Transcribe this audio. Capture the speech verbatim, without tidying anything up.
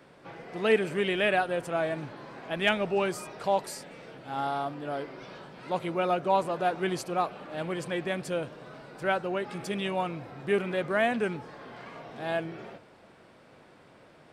The leaders really led out there today, and, and the younger boys, Cox, um, you know, Lockie Wello, guys like that really stood up, and we just need them to, throughout the week, continue on building their brand and and